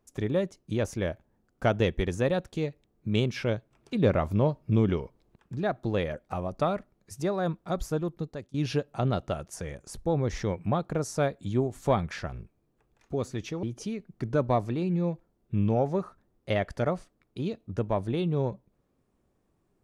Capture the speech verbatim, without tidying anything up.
стрелять, если КД перезарядки меньше или равно нулю. Для Player Avatar сделаем абсолютно такие же аннотации с помощью макроса uFunction, после чего идти к добавлению новых акторов и добавлению